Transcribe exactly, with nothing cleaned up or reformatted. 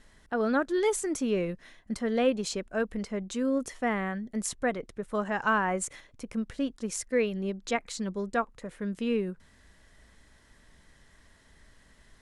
I will not listen to you." And her ladyship opened her jewelled fan and spread it before her eyes to completely screen the objectionable doctor from view.